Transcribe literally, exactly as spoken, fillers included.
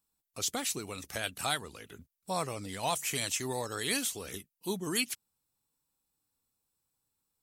especially when it's pad thai related. But on the off chance your order is late, Uber Eats